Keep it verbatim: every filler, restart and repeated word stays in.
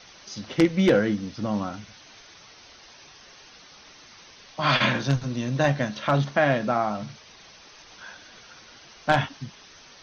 几 K B 而已，你知道吗？哎，这个年代感差距太大了。哎。